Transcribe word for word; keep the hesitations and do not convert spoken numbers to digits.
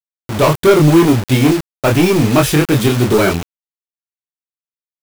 doctor معین الدین قدیم مشرق جلد دوئم